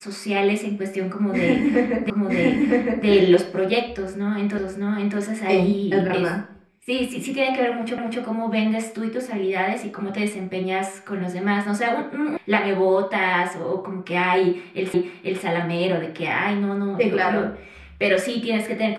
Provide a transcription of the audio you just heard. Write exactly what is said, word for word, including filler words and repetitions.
sociales en cuestión como de, de, como de, de los proyectos, ¿no? Entonces, ¿no? Entonces ahí... Sí, es verdad. Es, sí, sí, sí tiene que ver mucho, mucho cómo vendes tú y tus habilidades y cómo te desempeñas con los demás, ¿no? O sea, un, un lamebotas o como que hay el, el salamero de que, ay, no, no. Sí, claro. Yo, pero sí tienes que tener